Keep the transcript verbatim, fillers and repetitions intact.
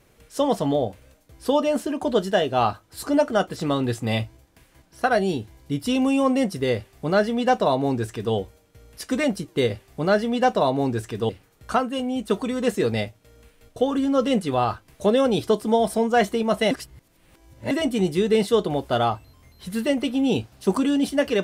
そもそも送電すること自体が少なくなってしまうんですね。さらにリチウムイオン電池でおなじみだとは思うんですけど、蓄電池っておなじみだとは思うんですけど、完全に直流ですよね。交流の電池はこの世に一つも存在していません。蓄電池に充電しようと思ったら必然的に直流にしなければ